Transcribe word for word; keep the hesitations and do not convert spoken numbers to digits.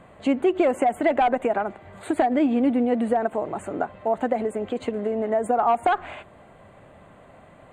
ciddi geosiyasi rəqabət yaranıb. Xüsusən də yeni dünya düzəni formasında. Orta dəhlizin keçirildiyini nəzərə alsaq,